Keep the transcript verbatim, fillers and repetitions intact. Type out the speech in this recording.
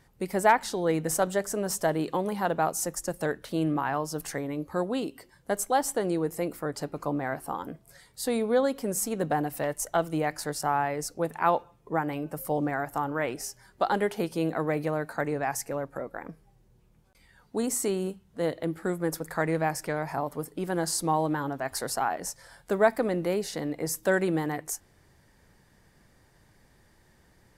because actually the subjects in the study only had about six to thirteen miles of training per week. That's less than you would think for a typical marathon. So you really can see the benefits of the exercise without running the full marathon race, but undertaking a regular cardiovascular program. We see the improvements with cardiovascular health with even a small amount of exercise. The recommendation is thirty minutes